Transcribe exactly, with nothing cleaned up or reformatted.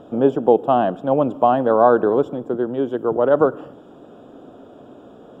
miserable times. No one's buying their art or listening to their music or whatever.